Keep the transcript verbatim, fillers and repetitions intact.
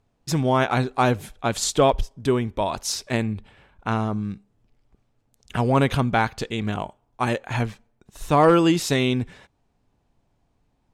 reason why I, I've I've stopped doing bots and um, I want to come back to email. I have thoroughly seen